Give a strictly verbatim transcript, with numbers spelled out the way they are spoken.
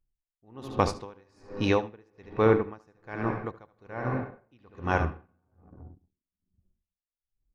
Unos pastores y hombres del pueblo más cercano lo capturaron y lo quemaron.